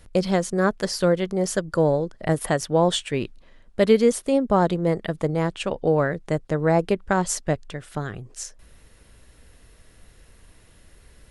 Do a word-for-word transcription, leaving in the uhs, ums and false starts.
It has not the sordidness of gold, as has Wall Street, but it is the embodiment of the natural ore that the ragged prospector finds.